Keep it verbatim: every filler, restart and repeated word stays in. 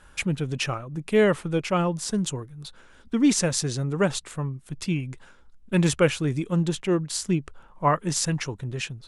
of the child, the care for the child's sense organs, the recesses and the rest from fatigue, and especially the undisturbed sleep are essential conditions.